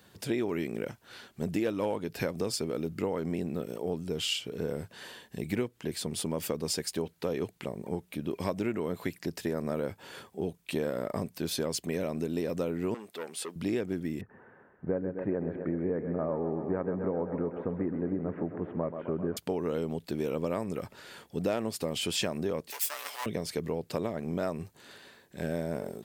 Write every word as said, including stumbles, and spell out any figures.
tre år yngre. Men det laget hävdar sig väldigt bra i min åldersgrupp eh, liksom, som var födda sextioåtta i Uppland. Och då hade du då en skicklig tränare och eh, entusiasmerande ledare runt om, så blev vi väldigt träningsbevegna och vi hade en bra grupp som ville vinna fotbollsmatcher, och det sporrar och motiverar varandra. Och där någonstans så kände jag att jag har ganska bra talang, men eh,